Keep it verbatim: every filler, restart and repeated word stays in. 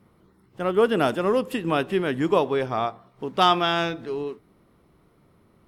ကျွန်တော်ပြောချင်တာကျွန်တော်တို့ဖြစ်မှာဖြစ်မဲ့ရွေးကောက်ပွဲဟာဟိုတာမန်ဟို